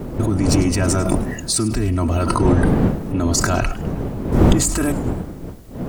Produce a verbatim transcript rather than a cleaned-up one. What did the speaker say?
کو دیجیے اجازت، سنتے رہنا بھارت گولڈ۔ نمسکار۔ اس طرح